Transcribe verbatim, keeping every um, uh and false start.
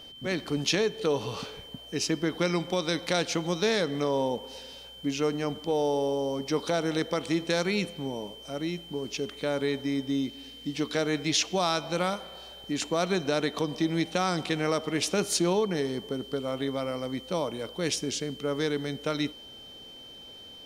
Beh, il concetto è sempre quello un po' del calcio moderno, bisogna un po' giocare le partite a ritmo, a ritmo cercare di, di, di giocare di squadra, di squadra e dare continuità anche nella prestazione per, per arrivare alla vittoria. Questo è sempre avere mentalità.